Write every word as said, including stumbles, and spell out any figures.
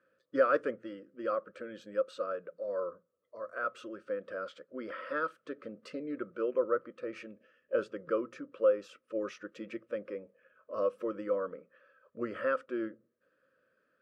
Yeah, I think the, the opportunities and the upside are are absolutely fantastic. We have to continue to build our reputation as the go-to place for strategic thinking uh, for the Army. We have to